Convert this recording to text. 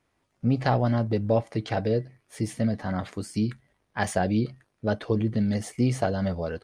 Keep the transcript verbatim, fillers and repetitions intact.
میتواند به بافت کبد، سیستم تنفسی، عصبی و تولید مثلی صدمه وارد کند.